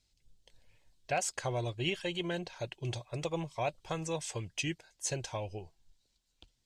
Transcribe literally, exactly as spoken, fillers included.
Das Kavallerieregiment hat unter anderem Radpanzer vom Typ Centauro.